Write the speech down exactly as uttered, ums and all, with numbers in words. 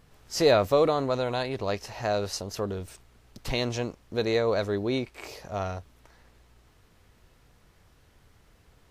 So yeah, vote on whether or not you'd like to have some sort of tangent video every week. Uh,